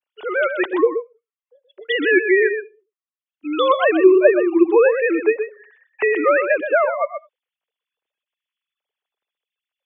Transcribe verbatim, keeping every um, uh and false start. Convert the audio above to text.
No hay duda de un grupo de gente que lo ha enganchado.